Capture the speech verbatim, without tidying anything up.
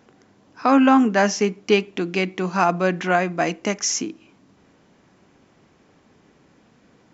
how long does it take to get to Harbour Drive by taxi?